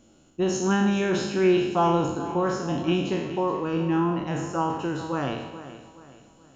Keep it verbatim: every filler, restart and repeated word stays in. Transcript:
This linear street follows the course of an ancient portway known as Salters Way.